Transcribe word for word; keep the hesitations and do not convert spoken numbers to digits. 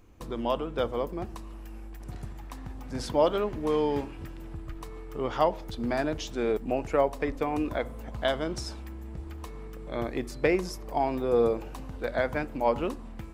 The model development. This model will, will help to manage the Montreal Python events. Uh, it's based on the, the event module.